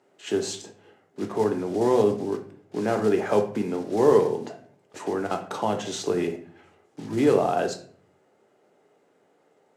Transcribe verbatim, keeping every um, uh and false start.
just recording the world, we're, we're not really helping the world if we're not consciously realize